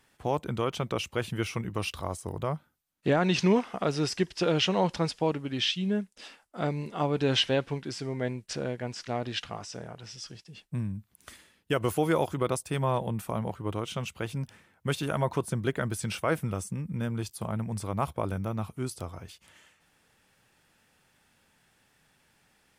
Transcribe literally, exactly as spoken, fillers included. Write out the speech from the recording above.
Transport in Deutschland, da sprechen wir schon über Straße, oder? Ja, nicht nur. Also es gibt äh, schon auch Transport über die Schiene, ähm, aber der Schwerpunkt ist im Moment äh, ganz klar die Straße. Ja, das ist richtig. Hm. Ja, bevor wir auch über das Thema und vor allem auch über Deutschland sprechen, möchte ich einmal kurz den Blick ein bisschen schweifen lassen, nämlich zu einem unserer Nachbarländer, nach Österreich.